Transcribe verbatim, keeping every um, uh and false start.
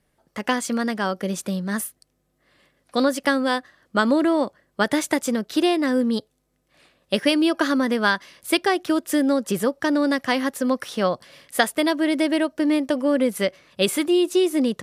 高橋真奈がお送りしています。この時間は守ろう私たちの綺麗な海。 エフエム 横浜では世界共通の持続可能な開発目標サステナブルデベロップメントゴールズ エスディージーズ に